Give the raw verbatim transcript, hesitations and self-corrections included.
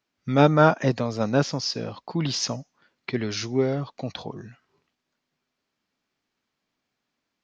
Mama est dans un ascenseur coulissant que le joueur contrôle.